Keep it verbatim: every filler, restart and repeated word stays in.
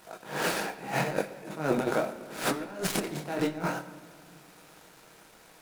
なんかフランス、イタリア